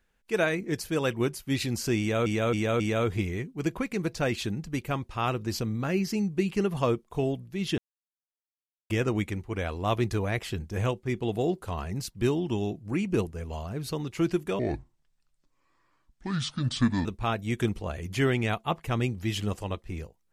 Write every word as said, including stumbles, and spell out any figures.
G'day, it's Phil Edwards, Vision C E O here, with a quick invitation to become part of this amazing beacon of hope called Vision. Together we can put our love into action to help people of all kinds build or rebuild their lives on the truth of God. Please consider the part you can play during our upcoming Vision-a-thon appeal.